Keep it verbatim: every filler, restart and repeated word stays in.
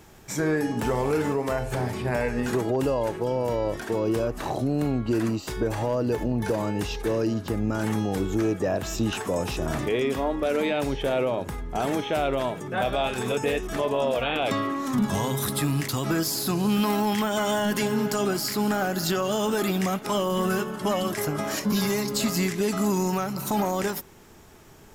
جالبی رو مطرح کردی. به قول آقا باید خون گریست به حال اون دانشگاهی که من موضوع درسیش باشم. پیغام برای عمو شهرام. عمو شهرام تولدت مبارک. آخ جون تابستون اومد، این تابستون هر جا بریم من پا به پاتم. یه چیزی بگو من خماره